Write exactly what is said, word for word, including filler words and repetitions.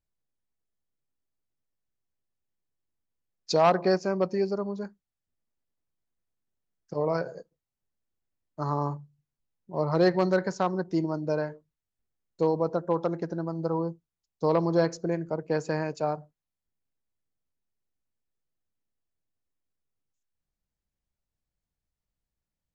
चार कैसे हैं बताइए जरा मुझे। थोड़ा। हाँ। और हर एक बंदर के सामने तीन बंदर है। तो बता टोटल कितने बंदर हुए। थोड़ा मुझे एक्सप्लेन कर कैसे है चार।